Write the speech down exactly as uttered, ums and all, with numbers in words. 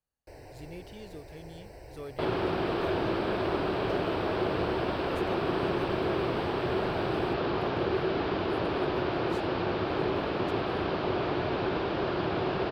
जिनैथि जौथाइनि जयदेव